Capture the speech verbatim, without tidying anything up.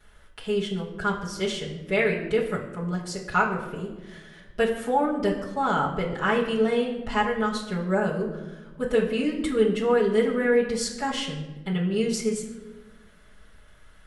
occasional composition very different from lexicography, but formed a club in Ivy Lane, Paternoster Row, with a view to enjoy literary discussion and amuse his